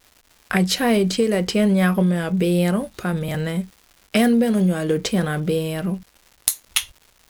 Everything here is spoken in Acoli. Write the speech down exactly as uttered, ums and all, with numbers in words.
Acai tye latin nyako me abiro pa mine en bene onywalo lutino abiro.